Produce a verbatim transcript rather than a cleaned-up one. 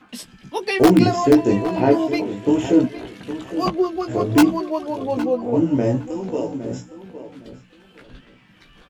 Huwag kayo maglaro ng tubig. Huwag, huwag, huwag, huwag, huwag, huwag, huwag, huwag, huwag, huwag.